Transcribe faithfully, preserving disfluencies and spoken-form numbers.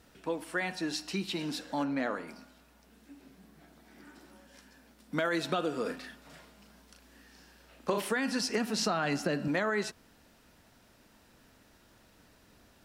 Pope Francis' teachings on Mary. Mary's motherhood. Pope Francis emphasized that Mary's